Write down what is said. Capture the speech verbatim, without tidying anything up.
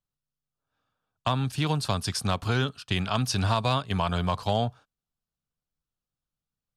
Am vierundzwanzigsten April stehen Amtsinhaber Emmanuel Macron,